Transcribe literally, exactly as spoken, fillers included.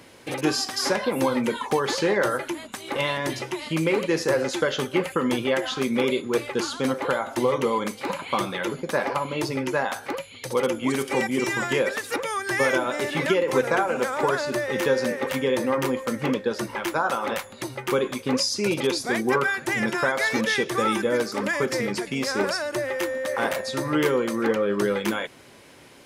this second one, the Corsair, and he made this as a special gift for me. He actually made it with the Spinnercraft logo and cap on there. Look at that, how amazing is that? What a beautiful, beautiful gift. But uh, if you get it without it, of course, it, it doesn't, if you get it normally from him, it doesn't have that on it. But it, you can see just the work and the craftsmanship that he does and puts in his pieces. Uh, it's really, really, really nice.